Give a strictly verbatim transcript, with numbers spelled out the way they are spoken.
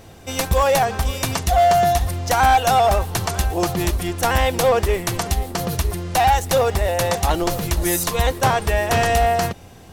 You go Yankee, Jalo, oh baby, time no day. Let's go there, I know you wait to enter there.